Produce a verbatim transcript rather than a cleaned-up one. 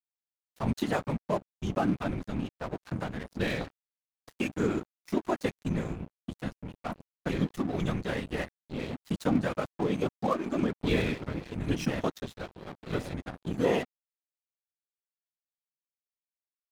정치자금법 위반 가능성이 있다고 판단을 했어요. 네. 특히 그 슈퍼챗 기능 있지 않습니까? 그러니까 유튜브 운영자에게 예. 시청자가 소에게 후원금을 보내는 예. 그런 기능인데 슈퍼챗이라고요. 그렇습니다. 이게